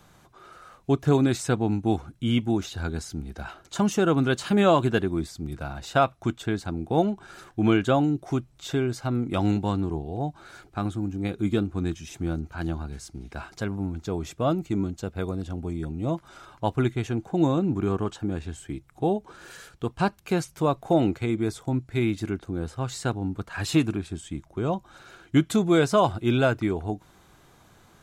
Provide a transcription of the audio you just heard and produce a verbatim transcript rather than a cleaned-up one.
오태훈의 시사본부 이 부 시작하겠습니다. 청취자 여러분들의 참여 기다리고 있습니다. 샵 구칠삼공, 우물정 구칠삼공 번으로 방송 중에 의견 보내주시면 반영하겠습니다. 짧은 문자 오십 원, 긴 문자 백 원의 정보 이용료, 어플리케이션 콩은 무료로 참여하실 수 있고 또 팟캐스트와 콩, 케이비에스 홈페이지를 통해서 시사본부 다시 들으실 수 있고요. 유튜브에서 일라디오 혹